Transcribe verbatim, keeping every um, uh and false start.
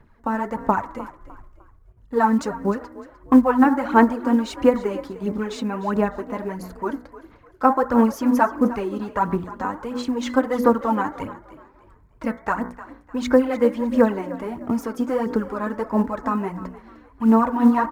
pare departe. La început, un bolnav de Huntington își pierde echilibrul și memoria pe termen scurt, capătă un simț acut de iritabilitate și mișcări dezordonate. Treptat, mișcările devin violente, însoțite de tulburări de comportament, uneori maniacale.